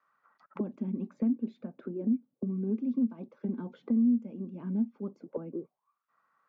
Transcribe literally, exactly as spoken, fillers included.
wollte ein Exempel statuieren, um möglichen weiteren Aufständen der Indianer vorzubeugen.